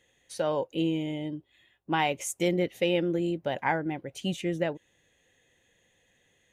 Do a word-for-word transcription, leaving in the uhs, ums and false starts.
So in my extended family, but I remember teachers that